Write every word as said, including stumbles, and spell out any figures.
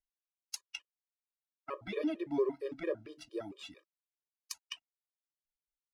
Abiriyo nyadiboro en piero abich gi auchiel.